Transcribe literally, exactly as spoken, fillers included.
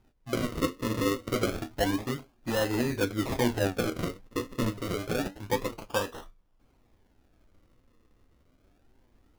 يعني that will come from the